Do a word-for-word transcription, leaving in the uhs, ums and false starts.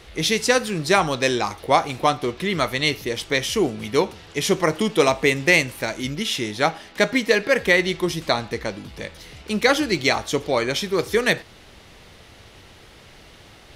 E se ci aggiungiamo dell'acqua, in quanto il clima a Venezia è spesso umido e soprattutto la pendenza in discesa, capite il perché di così tante cadute. In caso di ghiaccio poi la situazione è